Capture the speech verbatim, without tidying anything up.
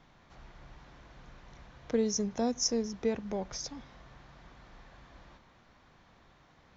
презентация сбербокса